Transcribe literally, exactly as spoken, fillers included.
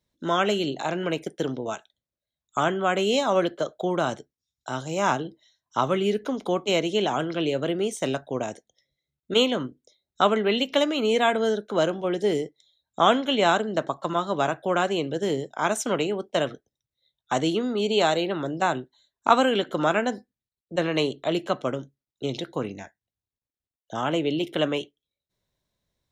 மாலையில் அரண்மனைக்கு திரும்புவாள். ஆண்வாடையே அவளுக்கு கூடாது. ஆகையால் அவள் இருக்கும் கோட்டை அருகில் ஆண்கள் எவருமே செல்லக்கூடாது. மேலும் அவள் வெள்ளிக்கிழமை நீராடுவதற்கு வரும்பொழுது ஆண்கள் யாரும் இந்த பக்கமாக வரக்கூடாது என்பது அரசனுடைய உத்தரவு. அதையும் மீறி யாரேனும் வந்தால் அவர்களுக்கு மரண தண்டனை அளிக்கப்படும் என்று கூறினார். நாளை வெள்ளிக்கிழமை